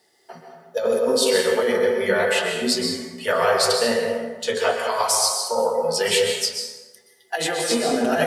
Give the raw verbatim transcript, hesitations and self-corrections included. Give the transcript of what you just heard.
that will illustrate a way that we are actually using P R Is today to cut costs for organizations. As you'll see on the diagram,